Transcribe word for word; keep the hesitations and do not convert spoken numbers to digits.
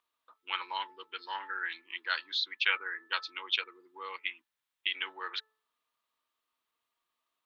went along a little bit longer and, and got used to each other and got to know each other really well, he he knew where it was